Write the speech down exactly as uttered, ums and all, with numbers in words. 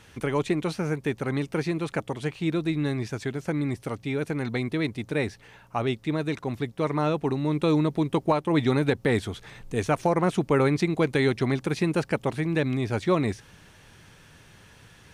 Entregó ciento sesenta y tres mil trescientos catorce giros de indemnizaciones administrativas en el veinte veintitrés a víctimas del conflicto armado por un monto de uno punto cuatro billones de pesos. De esa forma superó en cincuenta y ocho mil trescientas catorce indemnizaciones